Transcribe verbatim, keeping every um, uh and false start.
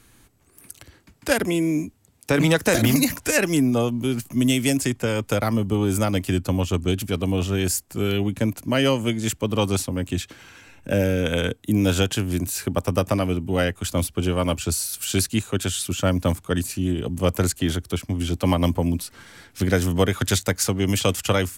Termin... Termin jak termin? Termin jak termin. No, mniej więcej te, te ramy były znane, kiedy to może być. Wiadomo, że jest weekend majowy, gdzieś po drodze są jakieś e, inne rzeczy, więc chyba ta data nawet była jakoś tam spodziewana przez wszystkich, chociaż słyszałem tam w Koalicji Obywatelskiej, że ktoś mówi, że to ma nam pomóc wygrać wybory, chociaż tak sobie myślę od wczoraj